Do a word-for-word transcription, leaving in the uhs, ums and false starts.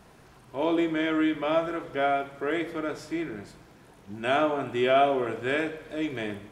Holy Mary, Mother of God, pray for us sinners, now and the hour of death. Amen.